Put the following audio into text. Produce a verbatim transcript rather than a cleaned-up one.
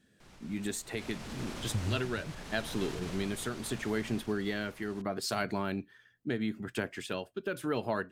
you just take it, just let it rip. Absolutely. I mean, there's certain situations where, yeah, if you're over by the sideline, maybe you can protect yourself, but that's real hard